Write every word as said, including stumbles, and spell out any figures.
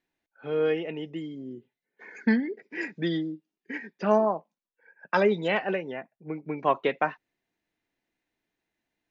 เฮ้ย อันนี้ดี ดี ชอบ อะไรอย่างเงี้ย อะไรอย่างเงี้ย มึง มึงพอเก็ตเปล่า?